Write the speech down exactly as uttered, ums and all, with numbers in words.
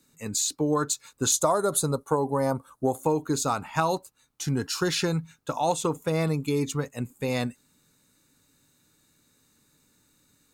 and sports. The startups in the program will focus on health to nutrition to also fan engagement and fan